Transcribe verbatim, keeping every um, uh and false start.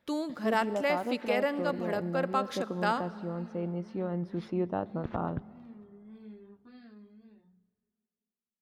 तूं घरांतले फिके rंग भडक करपाक शकता? Se inició en su ciudad natal.